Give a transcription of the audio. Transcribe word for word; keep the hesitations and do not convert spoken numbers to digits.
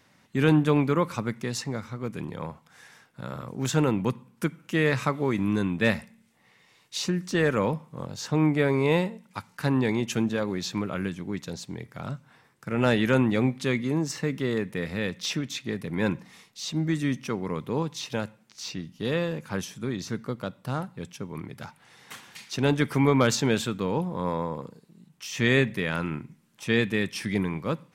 이런 정도로 가볍게 생각하거든요. 우선은 못 듣게 하고 있는데 실제로 성경에 악한 영이 존재하고 있음을 알려주고 있지 않습니까? 그러나 이런 영적인 세계에 대해 치우치게 되면 신비주의 쪽으로도 지나치게 갈 수도 있을 것 같아 여쭤봅니다. 지난주 근본 말씀에서도 어, 죄에 대한 죄에 대해 죽이는 것,